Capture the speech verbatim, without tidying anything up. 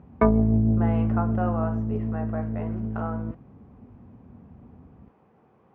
My encounter was with my boyfriend. Um